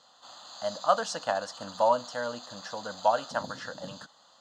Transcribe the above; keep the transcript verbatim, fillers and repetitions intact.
And other cicadas can voluntarily control their body temperature and increase